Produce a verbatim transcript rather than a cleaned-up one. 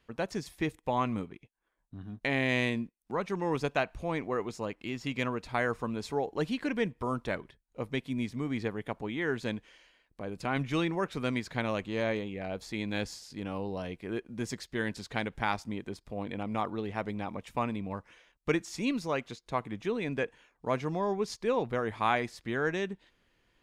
That's his fifth Bond movie. Mm-hmm. And Roger Moore was at that point where it was like, is he going to retire from this role? Like, he could have been burnt out of making these movies every couple of years. And by the time Julian works with him, he's kind of like, yeah, yeah, yeah, I've seen this, you know, like th- this experience has kind of passed me at this point, and I'm not really having that much fun anymore. But it seems like, just talking to Julian, that Roger Moore was still very high-spirited.